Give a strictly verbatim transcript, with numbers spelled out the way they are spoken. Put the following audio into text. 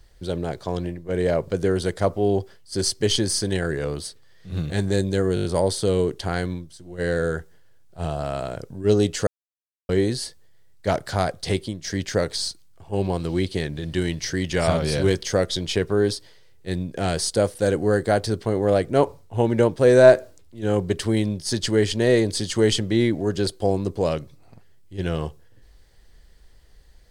I'm not calling anybody out, but there was a couple suspicious scenarios. Mm-hmm. And then there was also times where uh, really truck employees got caught taking tree trucks home on the weekend and doing tree jobs oh, yeah. with trucks and chippers and uh, stuff that it, where it got to the point where like, nope, homie, don't play that. You know, between situation A and situation B, we're just pulling the plug, you know.